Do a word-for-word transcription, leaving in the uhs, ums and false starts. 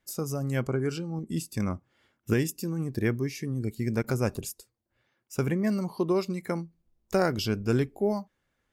за неопровержимую истину, за истину, не требующую никаких доказательств. Современным художникам также далеко